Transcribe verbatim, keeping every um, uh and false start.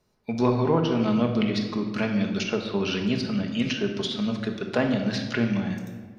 Облагороджена Нобелівською премією душа Солженіцина іншої постановки питання не сприймає.